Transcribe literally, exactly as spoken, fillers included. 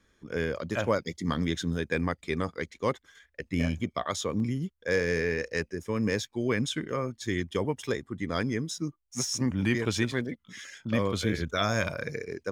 Øh, og det ja. tror jeg, at rigtig mange virksomheder i Danmark kender rigtig godt, at det ja. ikke bare sådan lige øh, at få en masse gode ansøgere til et jobopslag på din egen hjemmeside. Lige præcis. Lige og, præcis. Øh, der, er, der